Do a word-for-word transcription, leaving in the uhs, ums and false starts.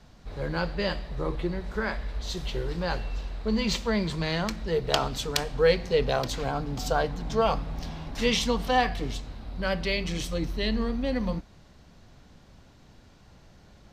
They're not bent, broken, or cracked, securely mounted. When these springs mount, they bounce around, break, they bounce around inside the drum. Additional factors, not dangerously thin or a minimum